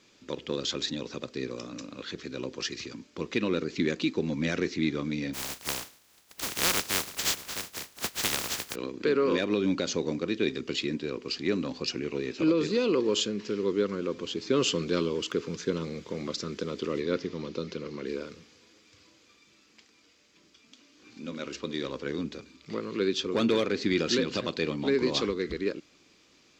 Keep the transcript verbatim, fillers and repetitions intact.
por todas al señor Zapatero, al, al jefe de la oposición. ¿Por qué no le recibe aquí como me ha recibido a mí? En... Pero, Pero le hablo de un caso concreto y del presidente de la oposición, don José Luis Rodríguez Zapatero. Los diálogos entre el gobierno y la oposición son diálogos que funcionan con bastante naturalidad y con bastante normalidad, ¿no? No me ha respondido a la pregunta. Bueno, le he dicho lo ¿Cuándo que... va a recibir al señor le... Zapatero en Moncloa? Le he dicho lo que quería.